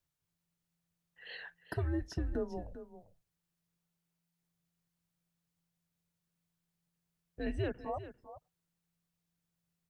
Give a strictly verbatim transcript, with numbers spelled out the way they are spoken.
Comme les films d'amour. Vas-y, à toi.